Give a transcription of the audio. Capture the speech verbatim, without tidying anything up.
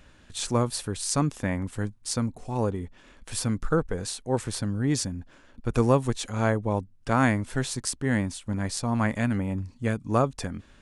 which loves for something, for some quality, for some purpose, or for some reason, but the love which I, while dying, first experienced when I saw my enemy and yet loved him.